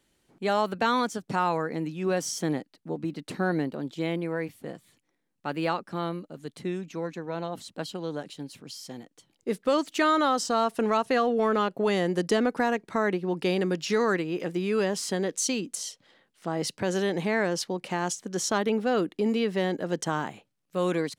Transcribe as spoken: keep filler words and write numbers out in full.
Y'all, the balance of power in the U S Senate will be determined on January fifth by the outcome of the two Georgia runoff special elections for Senate. If both Jon Ossoff and Raphael Warnock win, the Democratic Party will gain a majority of the U S Senate seats. Vice President Harris will cast the deciding vote in the event of a tie. Voters